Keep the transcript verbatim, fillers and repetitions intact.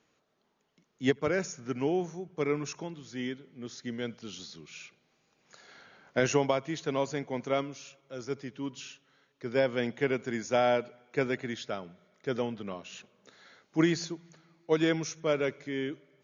e aparece de novo para nos conduzir no seguimento de Jesus. Em João Batista nós encontramos as atitudes que devem caracterizar cada cristão, cada um de nós. Por isso, olhemos para que